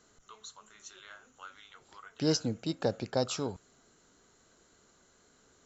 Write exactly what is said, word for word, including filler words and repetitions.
песню пика пикачу